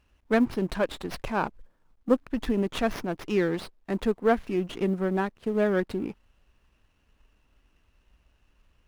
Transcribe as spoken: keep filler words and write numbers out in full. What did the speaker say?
Remsen touched his cap, looked between the chestnut's ears, and took refuge in vernacularity.